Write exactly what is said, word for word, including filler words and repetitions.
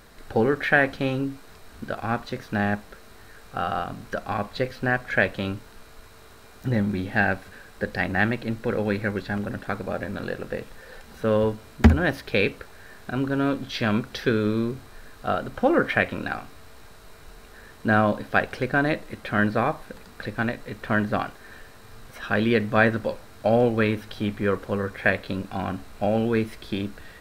polar tracking, the object snap, uh, the object snap tracking. And then we have the dynamic input over here, which I'm going to talk about in a little bit. So I'm going to escape. I'm going to jump to uh, the polar tracking now. Now if I click on it, it turns off. Click on it, it turns on. It's highly advisable. Always keep your polar tracking on. Always keep